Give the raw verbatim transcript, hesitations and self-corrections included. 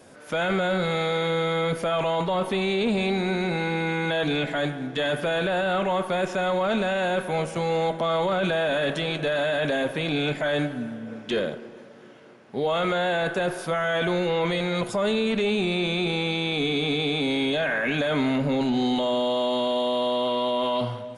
فمن فرض فيهن الحج فلا رفث ولا فسوق ولا جدال في الحج وما تفعلوا من خير يعلمه الله